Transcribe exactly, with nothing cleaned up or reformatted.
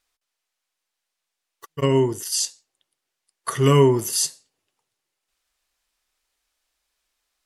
clothes, clothes.